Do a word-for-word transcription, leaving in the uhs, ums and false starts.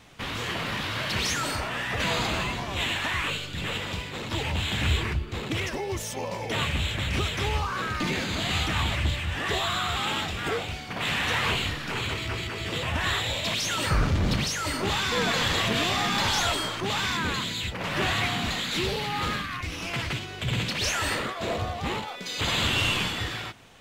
Too slow.